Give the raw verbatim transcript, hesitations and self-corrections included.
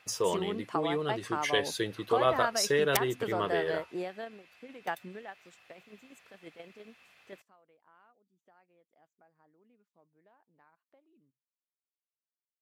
canzoni, di cui una di successo intitolata Sera di Primavera.